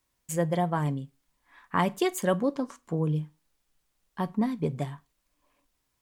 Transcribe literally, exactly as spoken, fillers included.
за дровами, а отец работал в поле. Одна беда.